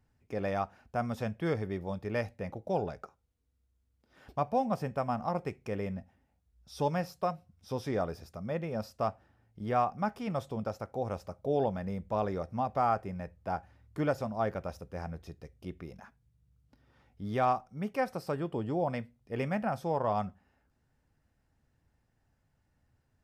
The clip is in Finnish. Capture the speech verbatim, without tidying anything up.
tämmöiseen työhyvinvointilehteen kuin Kollega. Mä pongasin tämän artikkelin somesta, sosiaalisesta mediasta, ja mä kiinnostuin tästä kohdasta kolme niin paljon, että mä päätin, että kyllä se on aika tästä tehdä nyt sitten kipinä. Ja mikäs tässä on jutun juoni? Eli mennään suoraan